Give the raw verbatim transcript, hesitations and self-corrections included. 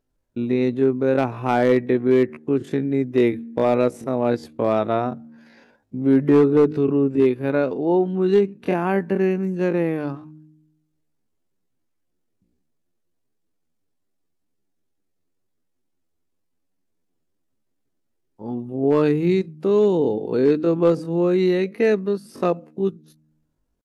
लिए जो मेरा हाइट वेट कुछ नहीं देख पा रहा, समझ पा रहा, वीडियो के थ्रू देख रहा, वो मुझे क्या ट्रेन करेगा? वही तो, ये तो बस वही है कि बस सब कुछ